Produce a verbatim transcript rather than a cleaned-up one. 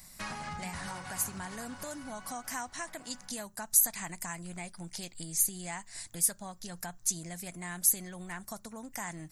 และเฮาก็สิมาเริ่มต้นหัวข้อข่าวภาคดําอิฐเกี่ยวกับสถานการณ์อยู่ในของเขตเอเชียโดยเฉพาะเกี่ยวกับจีนและเวียดนามเซ็นลงนามข้อตกลงกัน